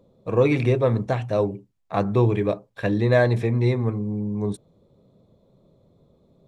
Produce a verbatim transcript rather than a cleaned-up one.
الراجل جايبها من تحت قوي على الدغري بقى، خلينا يعني فهمني ايه من من